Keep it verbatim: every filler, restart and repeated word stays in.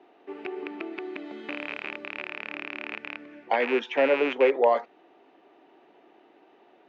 I was trying to lose weight walking.